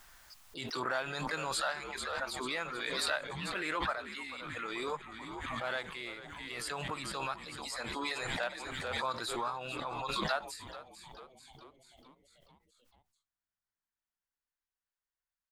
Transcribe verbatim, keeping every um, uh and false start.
y tú realmente no sabes en qué te estás subiendo. O sea, es un peligro para ti, te lo digo, para que pienses un poquito más quizá en tu bienestar cuando te subas a un, a un monotaxi.